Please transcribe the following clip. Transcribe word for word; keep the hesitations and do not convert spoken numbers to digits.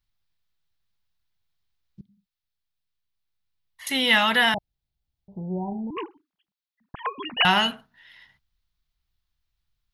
Sí, ahora estudiando.